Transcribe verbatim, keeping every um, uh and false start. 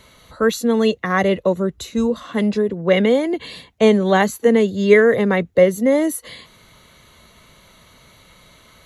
personally added over two hundred women in less than a year in my business.